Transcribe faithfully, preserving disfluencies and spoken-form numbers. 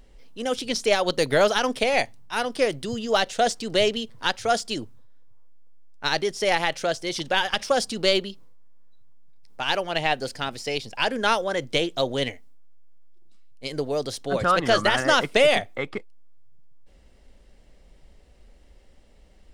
You know she can stay out with the girls. I don't care. I don't care. Do you? I trust you, baby. I trust you. I did say I had trust issues, but I, I trust you, baby. But I don't want to have those conversations. I do not want to date a winner in the world of sports because you, that's man, not it, fair. It, it, it,